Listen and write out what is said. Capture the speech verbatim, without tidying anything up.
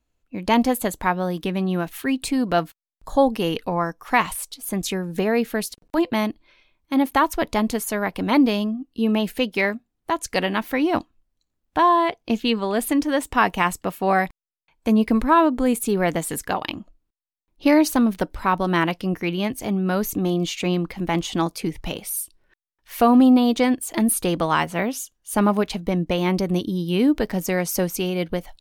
Your dentist has probably given you a free tube of Colgate or Crest since your very first appointment, and if that's what dentists are recommending, you may figure that's good enough for you. But if you've listened to this podcast before, then you can probably see where this is going. Here are some of the problematic ingredients in most mainstream conventional toothpastes. Foaming agents and stabilizers, some of which have been banned in the E U because they're associated with